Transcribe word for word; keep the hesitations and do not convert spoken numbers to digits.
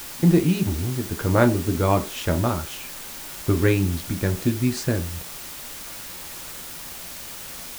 In the evening, at the command of the god Shamash, the rains began to descend.